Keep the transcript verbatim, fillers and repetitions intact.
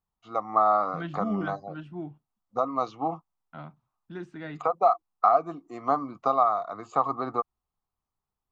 لما كان مشبوه مشبوه ده المشبوه. اه لسه جاي. تصدق عادل امام طلع، انا لسه واخد بالي دلوقتي.